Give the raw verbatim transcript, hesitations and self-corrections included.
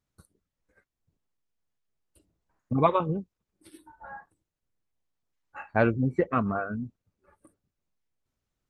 Nggak apa-apa ya. Harusnya sih aman.